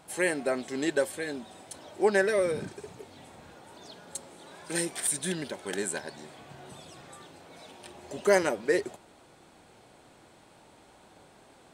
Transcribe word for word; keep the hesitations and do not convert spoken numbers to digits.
friend than to need a friend. Unaelewa, like sijui nitakueleza aje. Kukaa na